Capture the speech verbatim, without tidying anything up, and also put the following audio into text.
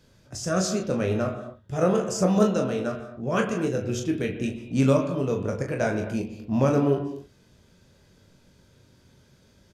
శాశ్వతమైన పరమ సంబంధమైన వాటి మీద దృష్టి పెట్టి ఈ లోకములో బ్రతకడానికి మనము